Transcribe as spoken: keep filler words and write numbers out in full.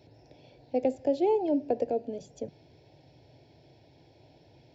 Расскажи о нем подробности.